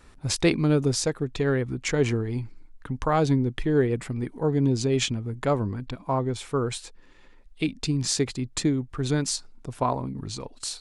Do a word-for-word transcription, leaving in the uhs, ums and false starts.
A statement of the Secretary of the Treasury, comprising the period from the organization of the government to August first, eighteen sixty-two, presents the following results.